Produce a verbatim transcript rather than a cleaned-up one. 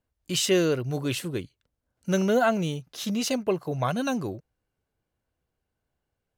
इसोर मुगै-सुगै! नोंनो आंनि खिनि सेम्पोलखौ मानो नांगौ?